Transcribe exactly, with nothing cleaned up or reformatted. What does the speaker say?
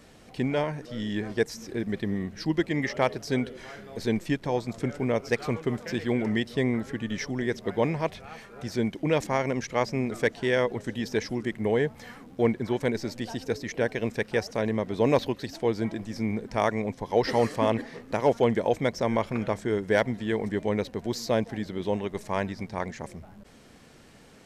Kinder, die jetzt mit dem Schulbeginn gestartet sind. Es sind viertausendfünfhundertsechsundfünfzig Jungen und Mädchen, für die die Schule jetzt begonnen hat. Die sind unerfahren im Straßenverkehr und für die ist der Schulweg neu. Und insofern ist es wichtig, dass die stärkeren Verkehrsteilnehmer besonders rücksichtsvoll sind in diesen Tagen und vorausschauend fahren. Darauf wollen wir aufmerksam machen, dafür werben wir und wir wollen das Bewusstsein für diese besondere Gefahr in diesen Tagen schaffen.